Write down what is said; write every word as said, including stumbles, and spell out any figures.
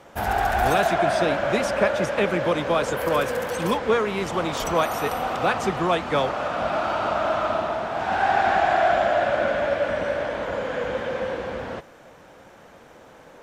Well, as you can see, this catches everybody by surprise. Look where he is when he strikes it. That's a great goal.